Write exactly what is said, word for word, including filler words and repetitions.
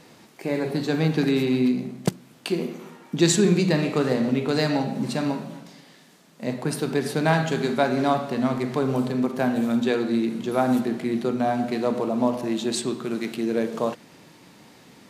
che è l'atteggiamento di, che Gesù invita Nicodemo. Nicodemo, diciamo, è questo personaggio che va di notte, no? Che poi è molto importante nel Vangelo di Giovanni, perché ritorna anche dopo la morte di Gesù, quello che chiederà il corpo.